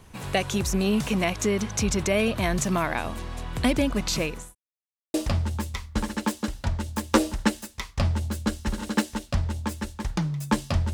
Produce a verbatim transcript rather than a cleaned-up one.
that keeps me connected to today and tomorrow. I bank with Chase.